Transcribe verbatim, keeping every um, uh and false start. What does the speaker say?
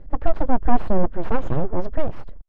The principal person in the procession was a priest.